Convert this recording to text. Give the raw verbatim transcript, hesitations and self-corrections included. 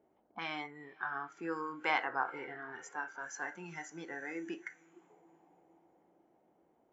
and uh, feel bad about it and all that stuff uh, so I think it has made a very big